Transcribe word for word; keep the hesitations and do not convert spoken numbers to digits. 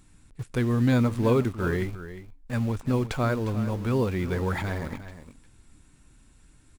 If they were men of low degree, and with no title of nobility, they were hanged.